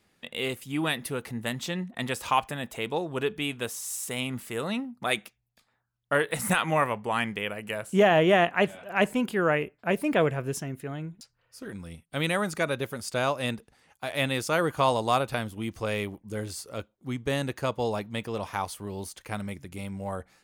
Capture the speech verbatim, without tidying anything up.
If you went to a convention and just hopped in a table, would it be the same feeling? Like, or it's not more of a blind date, I guess. Yeah, yeah. I th- yeah. I think you're right. I think I would have the same feeling. Certainly. I mean, everyone's got a different style, and and as I recall, a lot of times we play. There's a we bend a couple, like make a little house rules to kind of make the game more